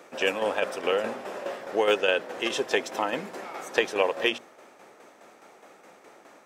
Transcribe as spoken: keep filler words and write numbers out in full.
in general had to learn were that Asia takes time, it takes a lot of patience.